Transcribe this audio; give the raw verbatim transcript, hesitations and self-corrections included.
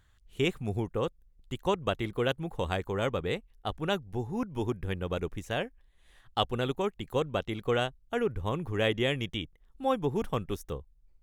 শেষ মুহূৰ্তত টিকট বাতিল কৰাত মোক সহায় কৰাৰ বাবে আপোনাক বহুত বহুত ধন্যবাদ অফিচাৰ। আপোনালোকৰ টিকট বাতিল কৰা আৰু ধন ঘূৰাই দিয়াৰ নীতিত মই বহুত সন্তুষ্ট।